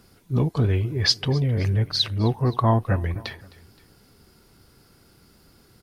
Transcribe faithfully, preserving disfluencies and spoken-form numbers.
Locally, Estonia elects local government.